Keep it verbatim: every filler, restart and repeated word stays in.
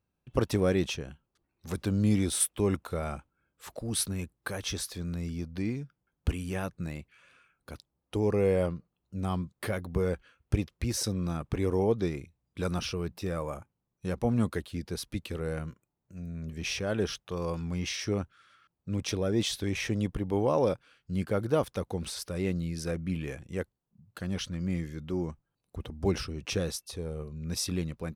противоречия. В этом мире столько вкусной, качественной еды, приятной, которая нам как бы предписана природой для нашего тела. Я помню, какие-то спикеры вещали, что мы еще, ну, человечество еще не пребывало никогда в таком состоянии изобилия. Я, конечно, имею в виду какую-то большую часть населения планеты.